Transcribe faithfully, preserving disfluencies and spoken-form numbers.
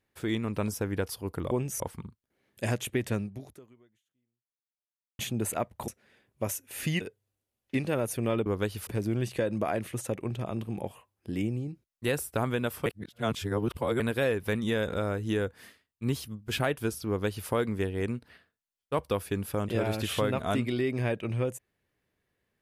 für ihn und dann ist er wieder zurückgelaufen. Er hat später ein Buch darüber geschrieben, Menschen des Abgrunds, was viele internationale über welche Persönlichkeiten beeinflusst hat, unter anderem auch Lenin. Yes, da haben wir in der Folge generell, wenn ihr äh, hier nicht Bescheid wisst, über welche Folgen wir reden, stoppt auf jeden Fall und ja, hört euch die Folgen an. Ja, schnappt die Gelegenheit und hört